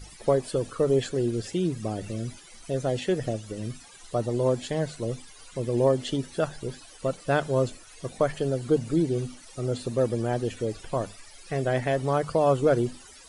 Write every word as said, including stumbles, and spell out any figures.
quite so courteously received by him as I should have been by the Lord Chancellor or the Lord Chief Justice, but that was a question of good breeding on the suburban magistrate's part, and I had my claws ready